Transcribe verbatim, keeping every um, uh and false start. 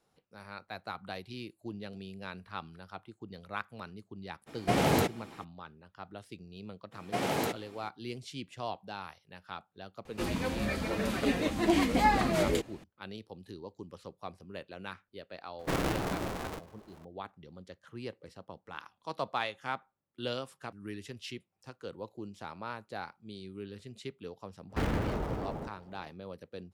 นะฮะแต่ตราบใดที่คุณยังมีงานทำนะครับที่คุณยังรักมันที่คุณอยากตื่นขึ้นมาทำมันนะครับแล้วสิ่งนี้มันก็ทำให้คุณเขาเรียกว่าเลี้ยงชีพชอบได้นะครับแล้วก็เป็นสิ่งที่คุณอันนี้ผมถือว่าคุณประสบความสำเร็จแล้วนะอย่าไปเอาการของคนอื่นมาวัดเดี๋ยวมันจะเครียดไปซะเปล่าๆข้อต่อไปครับ love ครับ relationship ถ้าเกิดว่าคุณสามารถจะมี relationship หรือความสัมพันธ์กับคนรอบข้างได้ไม่ว่าจะเป็น